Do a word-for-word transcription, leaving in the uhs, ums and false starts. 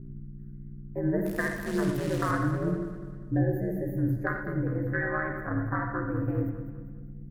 In this section of Deuteronomy, Moses is instructing the Israelites on proper behavior.